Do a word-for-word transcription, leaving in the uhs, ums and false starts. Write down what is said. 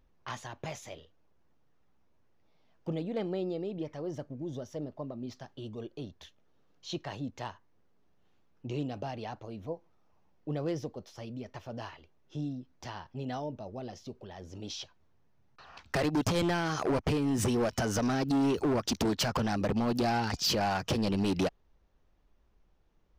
as a person. Kuna yule mwenye maybe ataweza kuguzwa aseme kwamba Mister Eagle eight, shika hita. Ndio hii nambari hapo hivyo. Unaweza kutusaidia tafadhali. Hii ta ninaomba wala sio kulazimisha. Karibu tena wapenzi watazamaji wa kituo chako nambari moja cha Kenyan Media.